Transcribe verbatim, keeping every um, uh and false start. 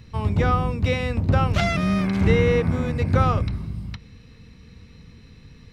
四元豚デブ猫